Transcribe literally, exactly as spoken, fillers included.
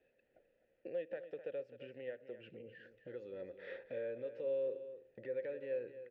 No i tak to teraz brzmi, jak to brzmi. Rozumiem. No to generalnie